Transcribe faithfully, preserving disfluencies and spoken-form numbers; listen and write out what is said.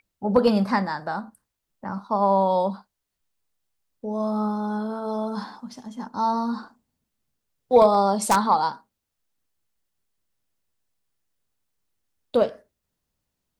我不给你太难的。然后我我想想啊，我想好了。对。